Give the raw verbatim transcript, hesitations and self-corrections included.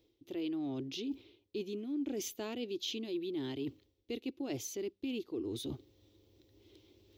treno oggi e di non restare vicino ai binari, perché può essere pericoloso.